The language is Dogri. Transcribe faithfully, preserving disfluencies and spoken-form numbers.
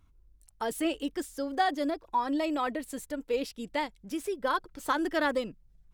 असें इक सुविधाजनक आनलाइन आर्डर सिस्टम पेश कीता ऐ जिस्सी गाह्क पसंद करा दे न।